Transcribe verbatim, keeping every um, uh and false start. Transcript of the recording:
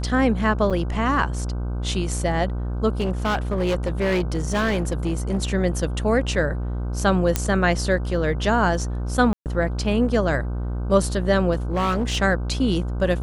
Time happily passed, she said, looking thoughtfully at the varied designs of these instruments of torture, some with semicircular jaws, some with rectangular, most of them with long, sharp teeth, but a